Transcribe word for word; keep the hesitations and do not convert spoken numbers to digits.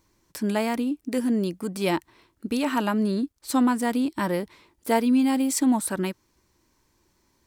थुनलाइयारि दोहोननि गुदिया बे हालामनि समाजारि आरो जारिमिनारि सोमावसारनायफोरनि गेजेरजों जादोंमोन।